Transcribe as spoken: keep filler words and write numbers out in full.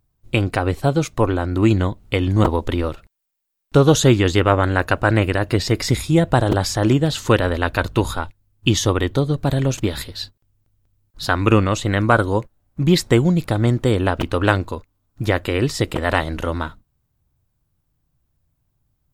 encabezados por Landuino, el nuevo prior. Todos ellos llevaban la capa negra que se exigía para las salidas fuera de la Cartuja y sobre todo para los viajes. San Bruno, sin embargo, viste únicamente el hábito blanco, ya que él se quedará en Roma.